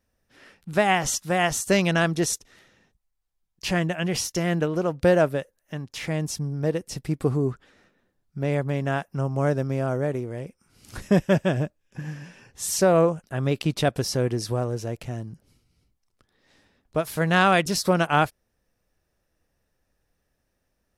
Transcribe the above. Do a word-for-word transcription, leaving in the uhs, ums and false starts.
vast, vast thing. And I'm just trying to understand a little bit of it and transmit it to people who may or may not know more than me already, right? So I make each episode as well as I can. But for now, I just want to offer